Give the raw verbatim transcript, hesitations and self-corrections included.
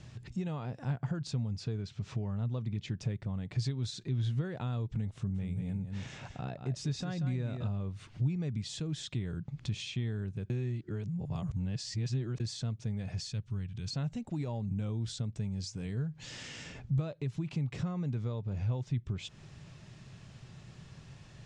You know, I, I heard someone say this before, and I'd love to get your take on it, because it was it was very eye-opening for me. For me. And, and uh, it's this, this idea, idea of we may be so scared to share that is something that has separated us. And I think we all know something is there, but if we can come and develop a healthy perspective,